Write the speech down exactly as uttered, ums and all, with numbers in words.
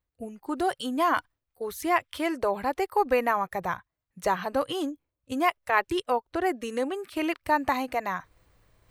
ᱩᱱᱠᱩ ᱫᱚ ᱤᱧᱟᱹᱜ ᱠᱩᱥᱤᱭᱟᱜ ᱠᱷᱮᱞ ᱫᱚᱲᱦᱟ ᱛᱮᱠᱚ ᱵᱮᱱᱟᱣ ᱟᱠᱟᱫᱟ ᱡᱟᱦᱟᱸ ᱫᱚ ᱤᱧ ᱤᱧᱟᱹᱜ ᱠᱟᱹᱴᱤᱡ ᱚᱠᱛᱚ ᱨᱮ ᱫᱤᱱᱟᱹᱢᱤᱧ ᱠᱷᱮᱞᱮᱫ ᱠᱟᱱ ᱛᱟᱦᱮᱸ ᱠᱟᱱᱟ ᱾